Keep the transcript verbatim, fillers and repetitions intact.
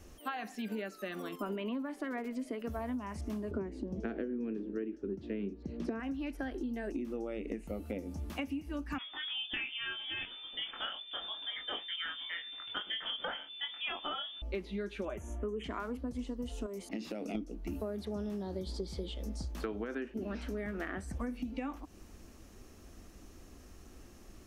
Hi, F C P S family. While many of us are ready to say goodbye to masks in the classroom, not everyone is ready for the change. So I'm here to let you know either way, it's okay. If you feel comfortable, it's your choice. But we should all respect each other's choice and show empathy towards one another's decisions. So whether you want to wear a mask or if you don't,